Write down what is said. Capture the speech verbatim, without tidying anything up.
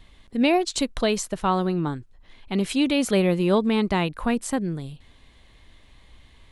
The marriage took place the following month, and a few days later the old man died quite suddenly.